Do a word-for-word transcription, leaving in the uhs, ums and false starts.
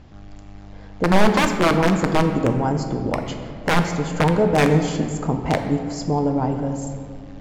The Majas will once again be the ones to watch, thanks to stronger balance sheets compared with smaller rivals.